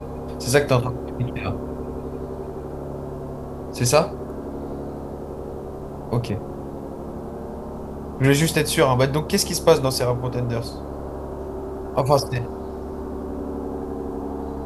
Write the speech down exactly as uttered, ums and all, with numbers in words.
C'est ça que tu es en train de m'expliquer là. C'est ça? Ok. Je voulais juste être sûr, hein. Bah, donc, qu'est-ce qui se passe dans Serra Pretenders? Enfin, c'est.